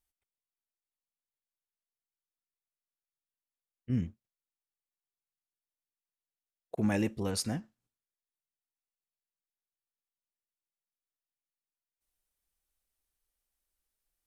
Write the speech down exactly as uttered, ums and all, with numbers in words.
Hum, com o L Plus, né?